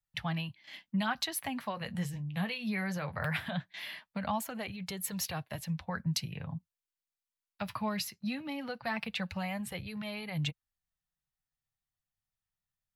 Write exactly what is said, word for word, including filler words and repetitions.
twenty, not just thankful that this nutty year is over, but also that you did some stuff that's important to you. Of course, you may look back at your plans that you made and